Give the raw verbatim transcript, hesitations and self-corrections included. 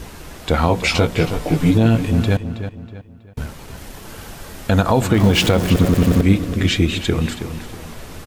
der Hauptstadt der Bukowina in der eine aufregende Stadt mit einer bewegten Geschichte und